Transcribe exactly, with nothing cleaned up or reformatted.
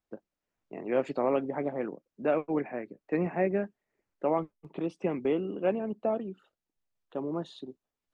ده، يعني بيعرف يطلع لك، دي حاجة حلوة. ده أول حاجة. تاني حاجة، طبعا كريستيان بيل غني عن التعريف كممثل.